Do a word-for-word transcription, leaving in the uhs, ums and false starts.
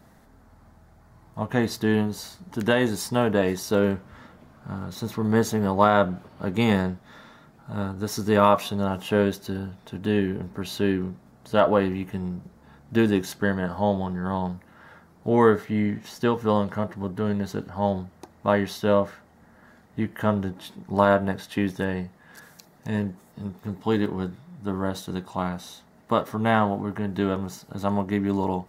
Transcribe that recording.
Okay students, today's a snow day, so uh, since we're missing a lab again, uh, this is the option that I chose to, to do and pursue. So that way you can do the experiment at home on your own. Or if you still feel uncomfortable doing this at home by yourself, you come to lab next Tuesday and, and complete it with the rest of the class. But for now, what we're going to do is I'm going to give you a little